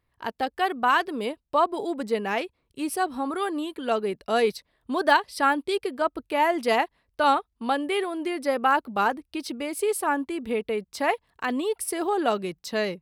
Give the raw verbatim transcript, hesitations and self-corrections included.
आ तकर बादमे पब उब जेनाय, ईसब हमरो नीक लगैत अछि मुदा शान्तिक गप कयल जाय तँ मन्दिर उन्दिर जयबाक बाद किछु बेसी शान्ति भेटैत छै आ नीक सेहो लगैत छै।